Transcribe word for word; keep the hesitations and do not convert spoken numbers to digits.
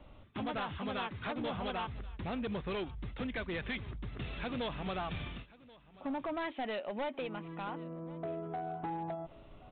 浜田浜田家具の浜田、何でも揃う、とにかく安い家具の浜田。このコマーシャル覚えていますか？